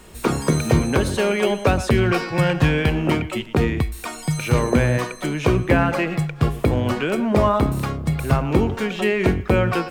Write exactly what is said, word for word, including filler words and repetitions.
Nous ne serions pas sur le point de nous quitter. J'aurais toujours gardé au fond de moi l'amour que j'ai eu peur de